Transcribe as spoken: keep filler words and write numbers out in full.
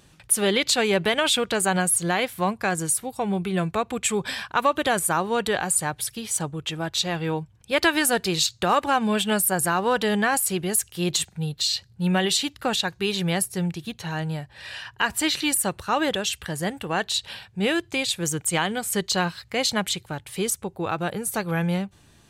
Zwe liczo je Benošota za nas live wonka ze słuchomobilom popuču, a wobeda zawody a serbskich sobudživačerjów. Je to wieso też dobra możność za zawody na siebie zgedźbnić. Nimale šitko však beži miestem digitalnie. A chcešli so prawie dość prezentować, my też w socjalnych sieciach, kaž na przykład Facebooku albo Instagramie,